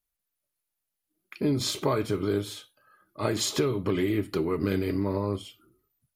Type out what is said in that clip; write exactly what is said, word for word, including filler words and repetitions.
In spite of this, I still believed there were men in Mars.